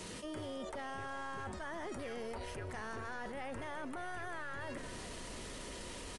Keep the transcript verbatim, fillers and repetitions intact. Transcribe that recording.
காரணமாக